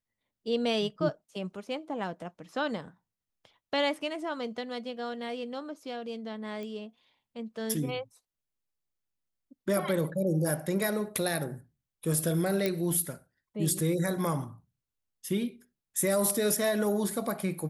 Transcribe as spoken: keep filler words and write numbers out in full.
y me dedico cien por ciento a la otra persona. Pero es que en ese momento no ha llegado nadie, no me estoy abriendo a nadie. Sí. Entonces, Vea, pero Karen, ya, téngalo claro, que a usted el man le gusta y sí, usted deja al man, ¿sí? Sea usted o sea, él lo busca para que